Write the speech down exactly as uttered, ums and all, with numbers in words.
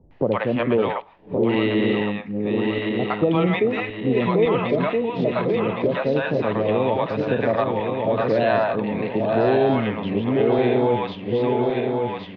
Por, por ejemplo, eh, eh, actualmente en mis campos, ya se ha desarrollado bastante rápido, ya sea en el fútbol, en los videojuegos,